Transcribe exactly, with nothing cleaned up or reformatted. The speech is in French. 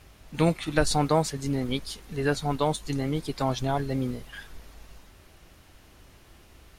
Donc l'ascendance est dynamique, les ascendances dynamiques étant en général laminaires.